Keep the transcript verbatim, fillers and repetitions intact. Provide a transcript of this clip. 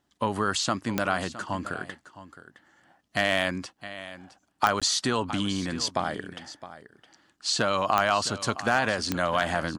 over something that I had conquered. And I was still being inspired. So I also took that as no, I haven't